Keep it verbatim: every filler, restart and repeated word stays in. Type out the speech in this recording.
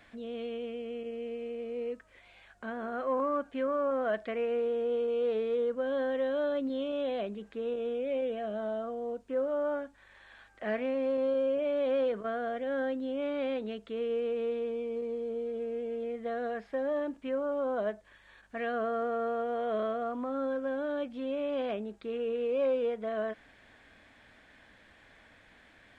А о Петре вороненьке, а о Петре вороненьке, да сам Петр молоденький, да